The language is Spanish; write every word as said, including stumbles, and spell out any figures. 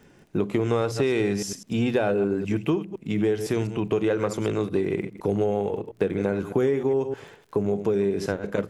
Lo que uno hace es ir al YouTube y verse un tutorial más o menos de cómo terminar el juego, cómo puedes sacar